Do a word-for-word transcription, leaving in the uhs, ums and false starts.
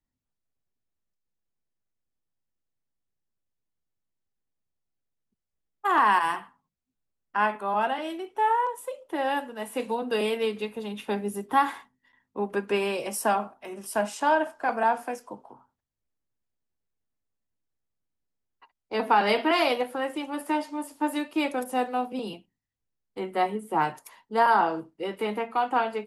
Ah, agora ele tá aceitando, né? Segundo ele, o dia que a gente foi visitar, o bebê é só, ele só chora, fica bravo e faz cocô. Eu falei pra ele, eu falei assim, você acha que você fazia o quê quando você era novinho? Ele dá risada. Não, eu tenho até que contar um dia